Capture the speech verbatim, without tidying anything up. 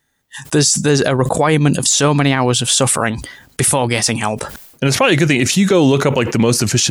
There's there's a requirement of so many hours of suffering before getting help. And it's probably a good thing if you go look up like the most efficient